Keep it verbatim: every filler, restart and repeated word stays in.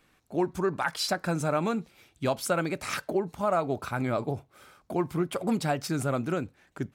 골프를 막 시작한 사람은 옆 사람에게 다 골프하라고 강요하고 골프를 조금 잘 치는 사람들은 그